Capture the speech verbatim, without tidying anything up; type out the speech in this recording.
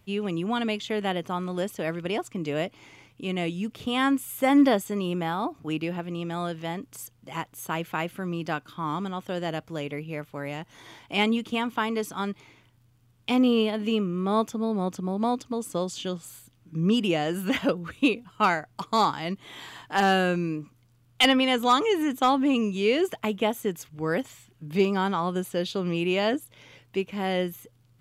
you and you want to make sure that it's on the list so everybody else can do it, you know, you can send us an email. We do have an email event at sci fi for me dot com, and I'll throw that up later here for you. And you can find us on any of the multiple, multiple, multiple social medias that we are on. Um, and I mean, as long as it's all being used, I guess it's worth being on all the social medias, because